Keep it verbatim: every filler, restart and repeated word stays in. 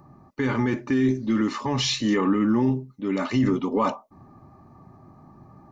permettait de le franchir le long de la rive droite.